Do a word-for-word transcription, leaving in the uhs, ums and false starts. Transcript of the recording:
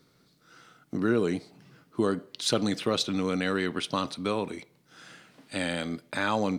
really, who are suddenly thrust into an area of responsibility. And Al and